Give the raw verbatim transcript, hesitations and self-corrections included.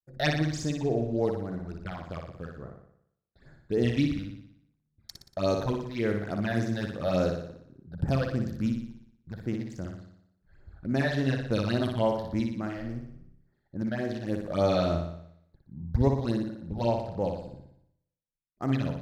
every single award winner was bounced out the first round. The M V P, uh, Coach of the Year, imagine if uh, the Pelicans beat the Phoenix Suns. Imagine if the Atlanta Hawks beat Miami. And imagine if uh, Brooklyn lost Boston. I mean, no,